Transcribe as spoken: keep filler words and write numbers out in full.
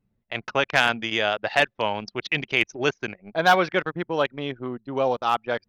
and click on the uh, the headphones, which indicates listening. And that was good for people like me who do well with objects